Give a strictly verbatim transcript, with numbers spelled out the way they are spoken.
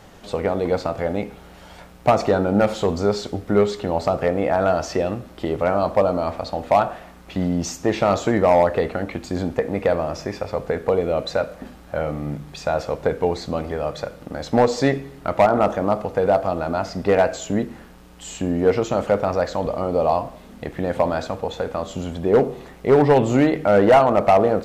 Tu regardes les gars s'entraîner, je pense qu'il y en a neuf sur dix ou plus qui vont s'entraîner à l'ancienne, qui est vraiment pas la meilleure façon de faire. Puis si tu es chanceux, il va y avoir quelqu'un qui utilise une technique avancée, ça ne sera peut-être pas les drop sets, euh, puis ça ne sera peut-être pas aussi bon que les drop sets. Mais ce mois-ci, un programme d'entraînement pour t'aider à prendre la masse gratuit. Il y a juste un frais de transaction de un dollar. Et puis l'information pour ça est en dessous du vidéo. Et aujourd'hui, euh, hier, on a parlé un